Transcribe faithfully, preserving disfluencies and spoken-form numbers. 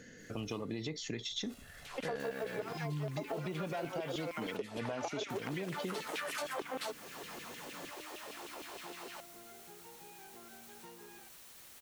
yardımcı olabilecek süreç için. Ee, o birini ben tercih etmiyorum. Yani ben seçmiyorum. Diyorum ki